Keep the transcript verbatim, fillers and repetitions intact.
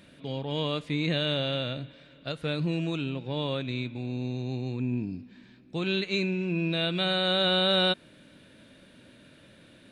طرافها أفهم الغالبون قل إنما